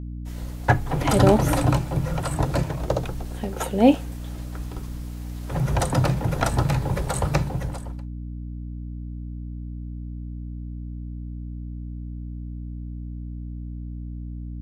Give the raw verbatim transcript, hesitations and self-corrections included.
head off, hopefully.